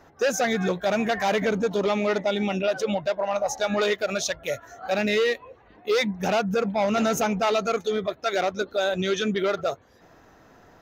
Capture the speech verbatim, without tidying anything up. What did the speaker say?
तेच सांगितलं, कारण का कार्यकर्ते थोरला मंगळ तालीम मंडळाचे मोठ्या प्रमाणात असल्यामुळे हे करणं शक्य आहे। कारण हे एक घरात जर पाहुणा न सांगता आला तर तुम्ही फक्त घरातलं नियोजन बिघडतं।